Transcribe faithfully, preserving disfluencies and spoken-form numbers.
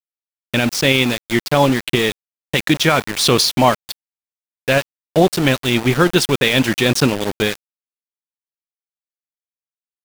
and I'm saying that you're telling your kid, hey, good job, you're so smart. That ultimately, we heard this with Andrew Jensen a little bit.